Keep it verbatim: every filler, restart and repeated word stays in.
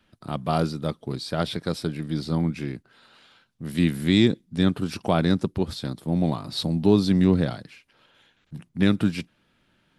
a base da coisa. Você acha que essa divisão de viver dentro de quarenta por cento, vamos lá, são doze mil reais. Dentro de